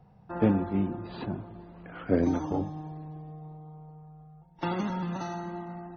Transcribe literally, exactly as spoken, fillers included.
בנביסה. חלקו.